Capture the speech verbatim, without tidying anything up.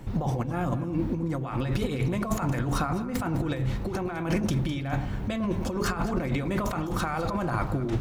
บอกหัวหน้าเหรอมึงมึงอย่าหวังเลยพี่เอกแม่งก็ฟังแต่ลูกค้าไม่ฟังกูเลยกูทำงานมาตั้งกี่ปีแล้วแม่งพอลูกค้าพูดหน่อยเดียวแม่งก็ฟังลูกค้าแล้วก็มาด่ากู